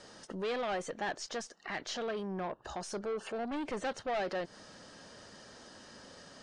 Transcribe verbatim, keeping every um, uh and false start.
realise that that's just actually not possible for me, because that's why I don't